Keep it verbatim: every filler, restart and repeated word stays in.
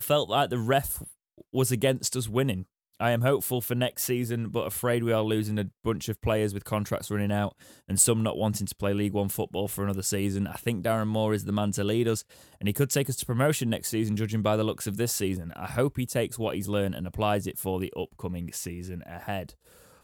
felt like the ref was against us winning. I am hopeful for next season, but afraid we are losing a bunch of players with contracts running out and some not wanting to play League One football for another season. I think Darren Moore is the man to lead us, and he could take us to promotion next season, judging by the looks of this season. I hope he takes what he's learned and applies it for the upcoming season ahead.